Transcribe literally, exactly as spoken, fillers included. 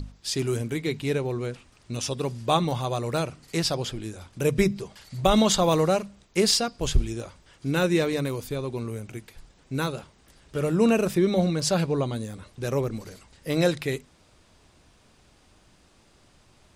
Si Luis Enrique quiere volver, nosotros vamos a valorar esa posibilidad. Repito, vamos a valorar esa posibilidad. Nadie había negociado con Luis Enrique, nada. Pero el lunes recibimos un mensaje por la mañana de Robert Moreno, en el que